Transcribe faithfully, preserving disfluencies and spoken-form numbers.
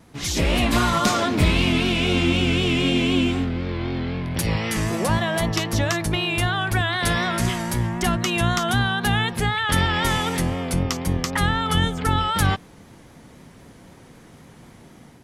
Shame on me. Why'd I let you jerk me around? Dog me all over town. I was wrong.